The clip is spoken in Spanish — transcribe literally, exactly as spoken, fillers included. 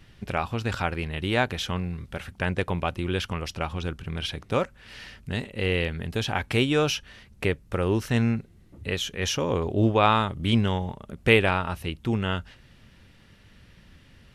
trabajos de jardinería que son perfectamente compatibles con los trabajos del primer sector. ¿eh? Eh, entonces, aquellos que producen es, eso, uva, vino, pera, aceituna,